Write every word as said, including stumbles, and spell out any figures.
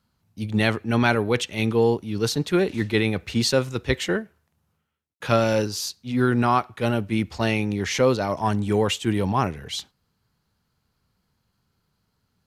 you never, no matter which angle you listen to it, you're getting a piece of the picture, because you're not going to be playing your shows out on your studio monitors.